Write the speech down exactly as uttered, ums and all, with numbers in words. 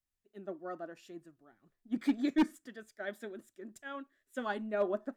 in the world that are shades of brown you could use to describe someone's skin tone, so I know what the